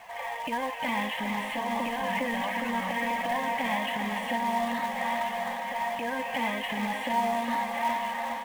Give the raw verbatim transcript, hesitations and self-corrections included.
You're bad for my soul. You're good for my bad, you're bad for my soul. You're bad for my soul.